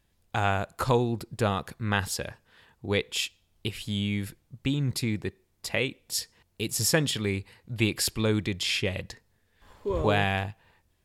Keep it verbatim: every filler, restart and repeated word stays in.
uh, cold, dark matter, which, if you've been to the Tate, it's essentially the exploded shed. Whoa. Where